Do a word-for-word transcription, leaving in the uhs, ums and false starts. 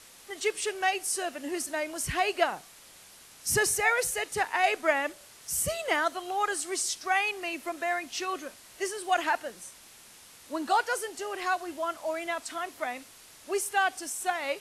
an Egyptian maidservant whose name was Hagar. So Sarah said to Abraham, see now, the Lord has restrained me from bearing children. This is what happens. When God doesn't do it how we want or in our time frame, we start to say,